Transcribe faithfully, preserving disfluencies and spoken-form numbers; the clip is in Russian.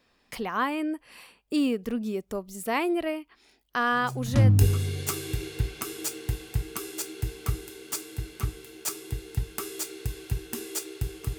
Klein и другие топ-дизайнеры, а уже...